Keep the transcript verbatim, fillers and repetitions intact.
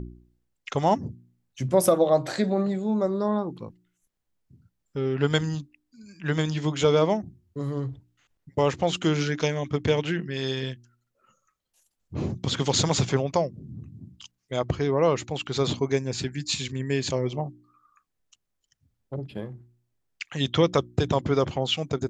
Comment? Tu penses avoir un très bon niveau maintenant, là, ou pas? Euh, le même, ni- le même niveau que j'avais avant? Mhm. Bah, je pense que j'ai quand même un peu perdu, mais parce que forcément, ça fait longtemps. Mais après, voilà, je pense que ça se regagne assez vite si je m'y mets sérieusement. Ok. Et toi, t'as peut-être un peu d'appréhension, t'as peut-être